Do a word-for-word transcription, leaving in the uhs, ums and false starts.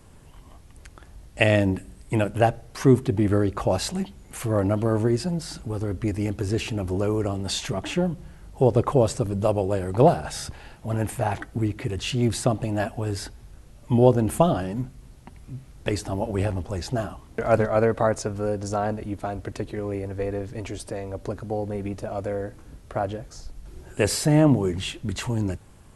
And you know, that proved to be very costly for a number of reasons, whether it be the imposition of load on the structure or the cost of a double layer glass, when in fact we could achieve something that was more than fine based on what we have in place now. Are there other parts of the design that you find particularly innovative, interesting, applicable maybe to other projects? The sandwich between the